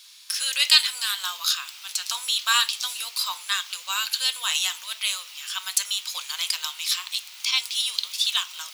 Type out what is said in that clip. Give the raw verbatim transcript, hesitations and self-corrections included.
คือด้วยการทำงานเราอะค่ะมันจะต้องมีบ้างที่ต้องยกของหนักหรือว่าเคลื่อนไหวอย่างรวดเร็วอย่างเงี้ยค่ะมันจะมีผลอะไรกับเราไหมคะไอ้แท่งที่อยู่ตรงที่หลังเรา